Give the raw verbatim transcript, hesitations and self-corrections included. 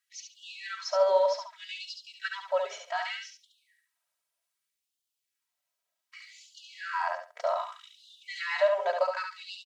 Sí, he usado softwares y paneles publicitarios. Exacto. Y de ver una Coca-Cola.